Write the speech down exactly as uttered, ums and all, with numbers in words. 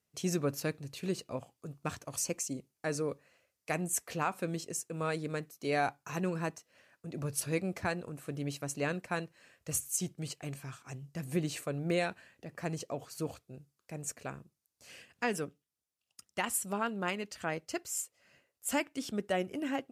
Diese überzeugt natürlich auch und macht auch sexy. Also ganz klar für mich ist immer jemand, der Ahnung hat und überzeugen kann und von dem ich was lernen kann. Das zieht mich einfach an. Da will ich von mehr, da kann ich auch suchten. Ganz klar. Also, das waren meine drei Tipps. Zeig dich mit deinen Inhalten